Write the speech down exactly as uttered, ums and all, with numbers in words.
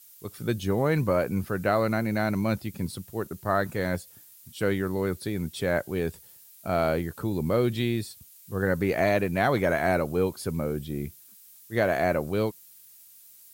look for the join button. For one dollar and ninety-nine cents a month, you can support the podcast and show your loyalty in the chat with uh, your cool emojis. We're going to be added. Now we got to add a Wilkes emoji. We got to add a Wilkes.